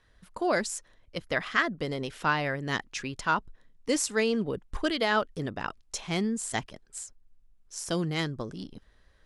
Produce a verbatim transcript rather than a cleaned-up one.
Of course, if there had been any fire in that treetop, this rain would put it out in about ten seconds. So Nan believed.